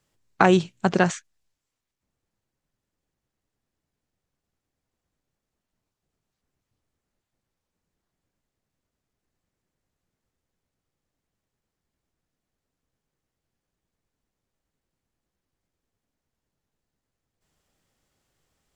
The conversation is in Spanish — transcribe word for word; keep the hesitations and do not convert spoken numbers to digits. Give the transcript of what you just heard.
ahí, atrás.